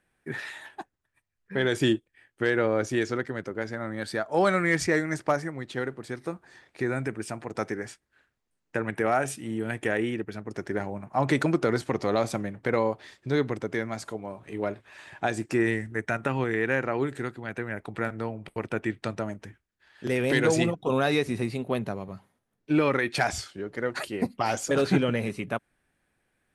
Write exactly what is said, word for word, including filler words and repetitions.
Pero sí, pero sí, eso es lo que me toca hacer en la universidad. O en la universidad hay un espacio muy chévere, por cierto, que es donde te prestan portátiles. Realmente vas y uno se queda ahí y le prestan portátiles a uno. Aunque hay computadores por todos lados también, pero siento que el portátil es más cómodo, igual. Así que de tanta jodedera de Raúl, creo que me voy a terminar comprando un portátil tontamente. Le Pero vendo uno sí, con una dieciséis cincuenta, papá. lo rechazo. Yo creo que paso. Pero si lo necesita.